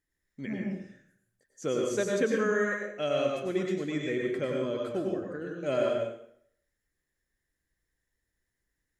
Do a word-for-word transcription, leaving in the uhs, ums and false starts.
Mm-hmm. So, so September of twenty twenty, they become a co-worker. Uh,